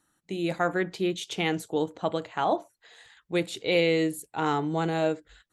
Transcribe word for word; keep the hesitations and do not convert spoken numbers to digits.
the Harvard T H Chan School of Public Health, which is um, one of